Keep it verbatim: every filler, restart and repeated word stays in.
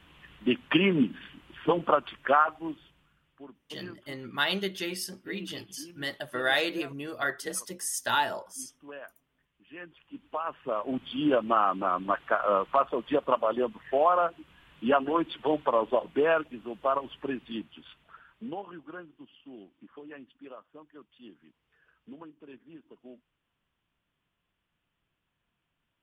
de crimes são praticados por... In mind-adjacent regions meant a variety of new artistic styles. Isto é, gente que passa o dia, na, na, na, passa o dia trabalhando fora e à noite vão para os albergues ou para os presídios. No Rio Grande do Sul, e foi a inspiração que eu tive, numa entrevista com